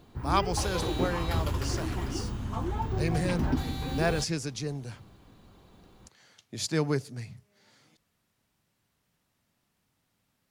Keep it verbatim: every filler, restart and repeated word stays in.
The Bible says the wearing out of the saints. Amen. That is his agenda. You're still with me?